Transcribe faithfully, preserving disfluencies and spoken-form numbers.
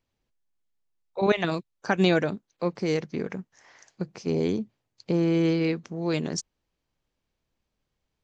O bueno, carnívoro. Ok, herbívoro. Ok. Eh, bueno,